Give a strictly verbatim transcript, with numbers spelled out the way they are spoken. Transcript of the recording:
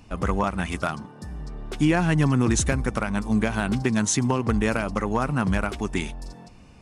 berwarna hitam. Ia hanya menuliskan keterangan unggahan dengan simbol bendera berwarna merah putih.